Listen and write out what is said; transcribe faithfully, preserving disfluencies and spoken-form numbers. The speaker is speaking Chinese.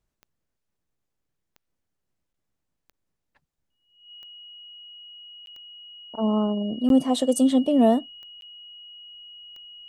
嗯，因为他是个精神病人。